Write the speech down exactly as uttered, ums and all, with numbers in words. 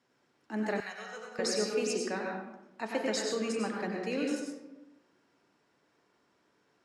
Entrenador d'educació física, ha fet estudis mercantils